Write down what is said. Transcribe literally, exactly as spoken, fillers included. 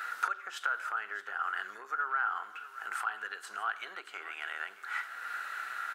Put your stud finder down and move it around and find that it's not indicating anything.